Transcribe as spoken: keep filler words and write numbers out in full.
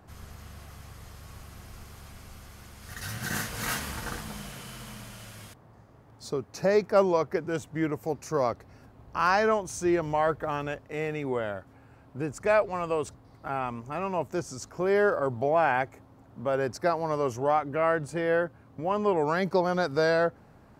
So take a look at this beautiful truck. I don't see a mark on it anywhere. It's got one of those, um, I don't know if this is clear or black, but it's got one of those rock guards here. One little wrinkle in it there.